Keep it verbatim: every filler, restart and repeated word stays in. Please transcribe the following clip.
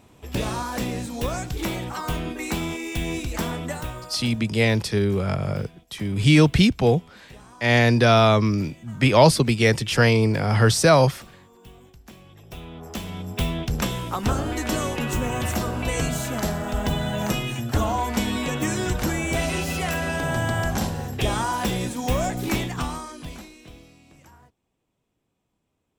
She began to uh, to heal people, and um, be also began to train uh, herself. I'm undergoing transformation. Call me a new creation. God is working on me.